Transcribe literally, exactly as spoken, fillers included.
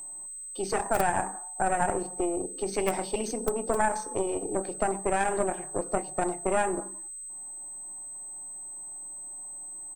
quizás para, para este, que se les agilice un poquito más eh, lo que están esperando, las respuestas que están esperando.